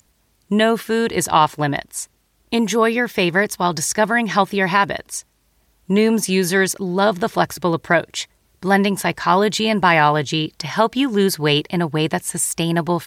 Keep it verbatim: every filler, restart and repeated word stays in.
No food is off limits. Enjoy your favorites while discovering healthier habits. Noom's users love the flexible approach, blending psychology and biology to help you lose weight in a way that's sustainable